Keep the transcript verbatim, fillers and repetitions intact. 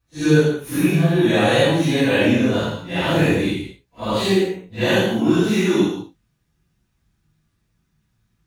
ഇത് free handle വ്യായാമം ചെയ്യാൻ കഴിയുന്നതാ ഞാൻ കരുതി. പക്ഷേ ഞാൻ കൂടുതൽ ചെയ്തു.